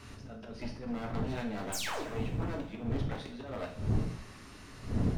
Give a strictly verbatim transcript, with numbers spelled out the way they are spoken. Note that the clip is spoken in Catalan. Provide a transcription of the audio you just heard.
El sistema redissenyat serveix per a la visió més precisa de la